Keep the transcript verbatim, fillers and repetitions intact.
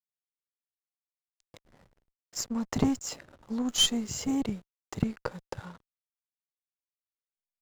смотреть лучшие серии три кота